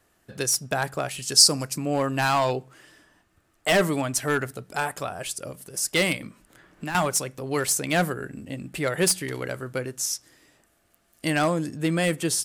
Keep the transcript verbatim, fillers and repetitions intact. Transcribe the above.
this backlash is just so much more now. Everyone's heard of the backlash of this game. Now it's like the worst thing ever in, in P R history or whatever, but it's, you know, they may have just